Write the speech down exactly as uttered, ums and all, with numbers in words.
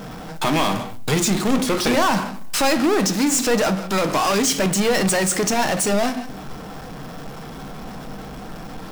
Hammer. Richtig gut, wirklich. Ja, voll gut. Wie ist es bei, bei, bei euch, bei dir in Salzgitter? Erzähl mal.